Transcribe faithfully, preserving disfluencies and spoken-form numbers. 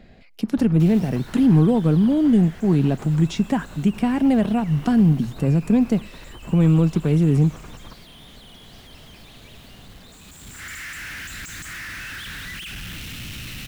che potrebbe diventare il primo luogo al mondo in cui la pubblicità di carne verrà bandita, esattamente come in molti paesi, ad esempio.